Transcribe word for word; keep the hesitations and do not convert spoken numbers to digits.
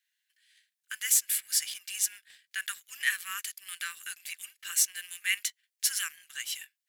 an dessen Fuß ich in diesem dann doch unerwarteten und auch irgendwie unpassenden Moment zusammenbreche.